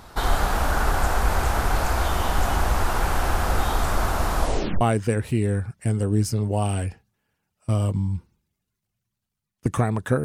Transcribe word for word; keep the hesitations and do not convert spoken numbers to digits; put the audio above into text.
Why they're here and the reason why um, the crime occurred.